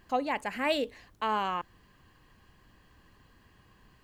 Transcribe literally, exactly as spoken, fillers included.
เขาอยากจะให้อ่า